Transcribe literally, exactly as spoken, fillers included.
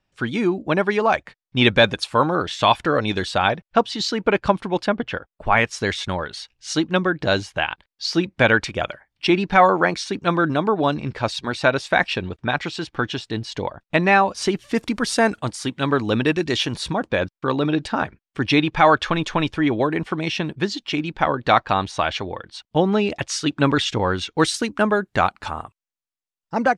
for you whenever you like. Need a bed that's firmer or softer on either side? Helps you sleep at a comfortable temperature. Quiets their snores. Sleep Number does that. Sleep better together. J D Power ranks Sleep Number number one in customer satisfaction with mattresses purchased in-store. And now, save fifty percent on Sleep Number limited edition smart beds for a limited time. For J D Power twenty twenty-three award information, visit j d power dot com slash awards. Only at Sleep Number stores or sleep number dot com. I'm Doctor